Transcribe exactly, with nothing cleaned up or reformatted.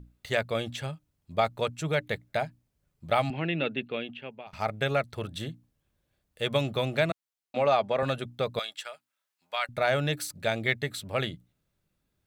ଠିଆ କଇଁଛ ବା କଚୁଗା ଟେକ୍ଟା, ବ୍ରାହ୍ମଣୀ ନଦୀ କଇଁଛ ବା ହାର୍ଡେଲା ଥୁର୍ଜୀ, ଏବଂ ଗଙ୍ଗା ନଦୀର କୋମଳ ଆବରଣଯୁକ୍ତ କଇଁଛ ବା ଟ୍ରାୟୋନିକ୍ସ ଗାଙ୍ଗେଟିକସ୍ ଭଳି